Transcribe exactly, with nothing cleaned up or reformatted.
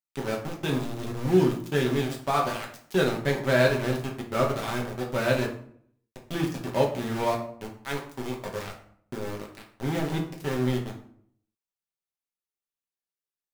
skal være fuldstændig imod sociale medier, skal bare reflektere omkring, hvad er det, mennesker de gør ved dig, og hvad er det, de fleste de oplever, en angst til at være mere end sociale medier.